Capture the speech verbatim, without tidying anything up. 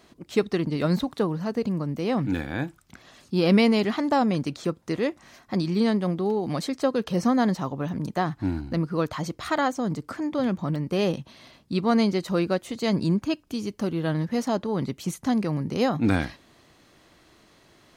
기업들을 이제 연속적으로 사들인 건데요. 네. 이 엠 앤 에이를 한 다음에 이제 기업들을 한 일, 이 년 정도 뭐 실적을 개선하는 작업을 합니다. 음. 그다음에 그걸 다시 팔아서 이제 큰 돈을 버는데 이번에 이제 저희가 취재한 인텍 디지털이라는 회사도 이제 비슷한 경우인데요. 네.